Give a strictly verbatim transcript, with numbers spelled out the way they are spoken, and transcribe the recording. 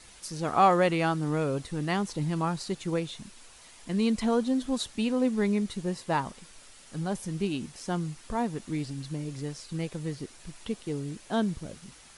are already on the road to announce to him our situation, and the intelligence will speedily bring him to this valley, unless indeed some private reasons may exist to make a visit particularly unpleasant.